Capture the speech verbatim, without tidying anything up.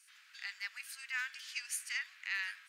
And then we flew down to Houston, and